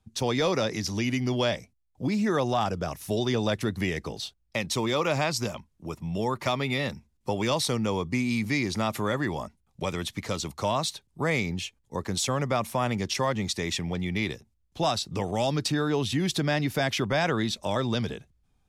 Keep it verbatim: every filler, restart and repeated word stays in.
Toyota is leading the way. We hear a lot about fully electric vehicles, and Toyota has them, with more coming in. But we also know a B E V is not for everyone, whether it's because of cost, range, or concern about finding a charging station when you need it. Plus, the raw materials used to manufacture batteries are limited.